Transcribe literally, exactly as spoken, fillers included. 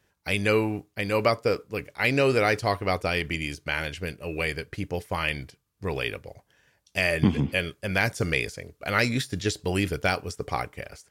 I know, I know about the, like, I know that I talk about diabetes management a way that people find relatable. And, mm-hmm. and, and that's amazing. And I used to just believe that that was the podcast.